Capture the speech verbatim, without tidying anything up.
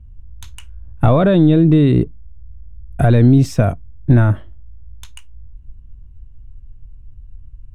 A waran nyalde Alamisa na.